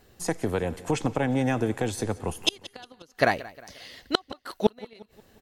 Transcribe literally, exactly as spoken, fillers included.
Всякакви варианти. Какво ще направим? Ние няма да ви кажа сега просто. Край. Но пък Корнелия